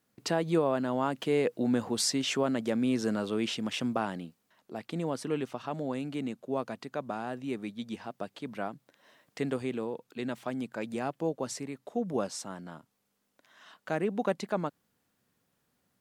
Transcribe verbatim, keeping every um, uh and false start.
Uhitaji wa wanawake umehusishwa na jamii zinazoishi mashambani, lakini wasilolifahamu wengi ni kuwa katika baadhi ya vijiji hapa Kibra, tendo hilo linafanyika japo kwa siri kubwa sana. Karibu katika